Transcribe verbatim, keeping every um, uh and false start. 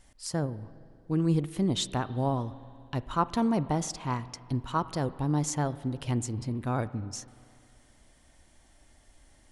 So, when we had finished that wall, I popped on my best hat and popped out by myself into Kensington Gardens.